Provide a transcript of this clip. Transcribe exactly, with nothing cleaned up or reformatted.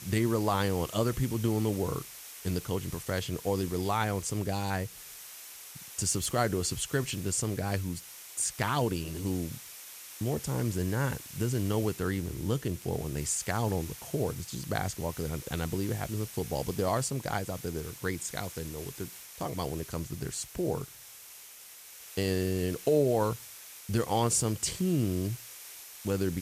they rely on other people doing the work in the coaching profession, or they rely on some guy to subscribe to a subscription to some guy who's scouting, who more times than not doesn't know what they're even looking for when they scout on the court. It's just basketball, and I believe it happens in football, but there are some guys out there that are great scouts that know what they're talking about when it comes to their sport. And or they're on some team, whether it be